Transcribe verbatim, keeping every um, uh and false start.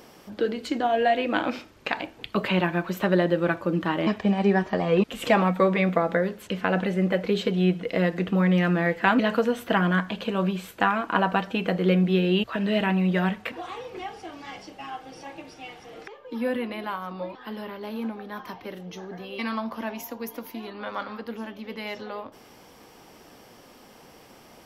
dodici dollari, ma ok. Ok raga, questa ve la devo raccontare. È appena arrivata lei, che si chiama Robin Roberts e fa la presentatrice di uh, Good Morning America. E la cosa strana è che l'ho vista alla partita dell'N B A quando era a New York. Io René la amo. Allora, lei è nominata per Judy e non ho ancora visto questo film, ma non vedo l'ora di vederlo.